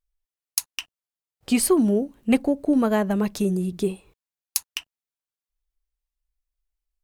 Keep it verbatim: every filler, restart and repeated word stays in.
Kisumu nĩkuo kumaga thamaki nyingĩ.